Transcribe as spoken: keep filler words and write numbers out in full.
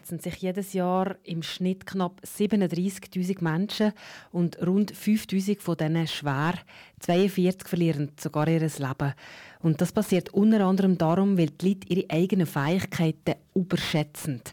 sind sich jedes Jahr im Schnitt knapp siebenunddreissigtausend Menschen und rund fünftausend von denen schwer. zweiundvierzig verlieren sogar ihr Leben. Und das passiert unter anderem darum, weil die Leute ihre eigenen Fähigkeiten überschätzen.